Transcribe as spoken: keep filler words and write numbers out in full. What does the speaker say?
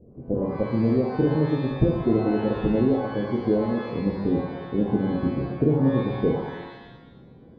Por la refinería, tres meses después quiero que la refinería a cualquier ciudadano en este, en este municipio. Tres meses después.